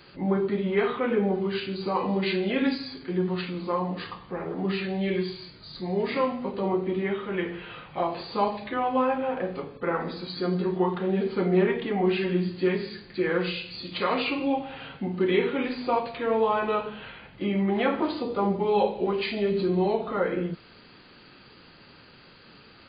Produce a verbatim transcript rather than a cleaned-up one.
Мы переехали, мы вышли замуж, мы женились, или вышли замуж, как правильно, мы женились с мужем, потом мы переехали а, в Саут-Кэролайна, это прямо совсем другой конец Америки, мы жили здесь, где я сейчас живу, мы переехали в Саут-Кэролайна, и мне просто там было очень одиноко, и